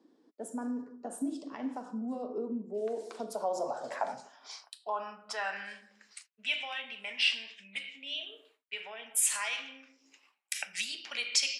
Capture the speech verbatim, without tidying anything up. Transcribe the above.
dass man das nicht einfach nur irgendwo von zu Hause machen kann. Und ähm, wir wollen die Menschen mitnehmen. Wir wollen zeigen, wie Politik